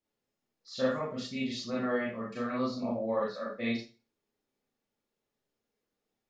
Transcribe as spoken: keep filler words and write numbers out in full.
Several prestigious literary or journalism awards are based